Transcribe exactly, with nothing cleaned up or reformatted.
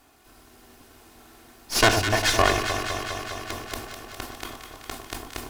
Seven next Friday.